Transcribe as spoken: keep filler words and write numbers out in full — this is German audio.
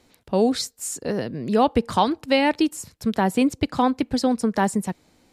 Posts äh, ja, bekannt werden. Zum Teil sind es bekannte Personen, zum Teil sind es auch